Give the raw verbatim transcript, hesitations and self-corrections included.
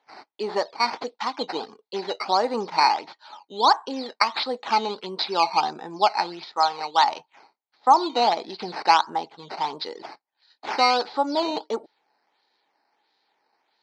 Is it plastic packaging? Is it clothing tags? What is actually coming into your home and what are you throwing away? From there, you can start making changes. So for me, it